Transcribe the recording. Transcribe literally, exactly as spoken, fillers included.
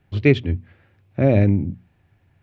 het is nu. En